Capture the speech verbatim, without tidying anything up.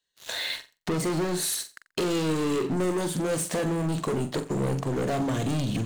pues ellos eh, no nos muestran un iconito como de color amarillo,